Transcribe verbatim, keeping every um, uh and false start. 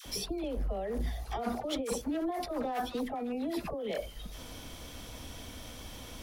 Ciné-École, un projet cinématographique en milieu scolaire.